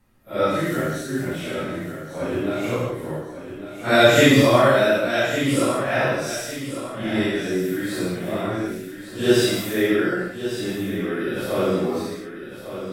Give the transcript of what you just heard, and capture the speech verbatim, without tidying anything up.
Uh, three friends, three friends showed up. Three friends. Oh, I did not show up before. I did not show up. Uh, James R. Uh, James R. Alice. James R. He gave us a three seventy-five. Jesse Faber. Jesse Faber.